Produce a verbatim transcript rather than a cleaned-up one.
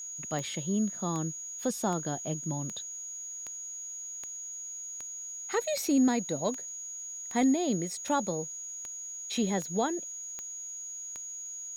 by Shaheen Khan for Saga Egmont. Have you seen my dog? Her name is Trouble. She has one